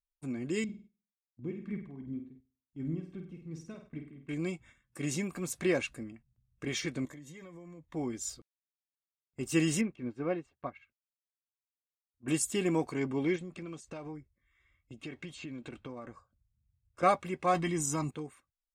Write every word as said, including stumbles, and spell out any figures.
были приподняты и в нескольких местах прикреплены к резинкам с пряжками, пришитым к резиновому поясу. Эти резинки назывались паш. Блестели мокрые булыжники на мостовой и кирпичи на тротуарах. Капли падали с зонтов